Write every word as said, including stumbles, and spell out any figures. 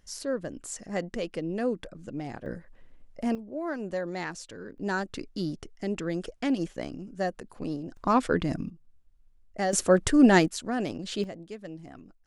Servants had taken note of the matter and warned their master not to eat and drink anything that the queen offered him, as for two nights running she had given him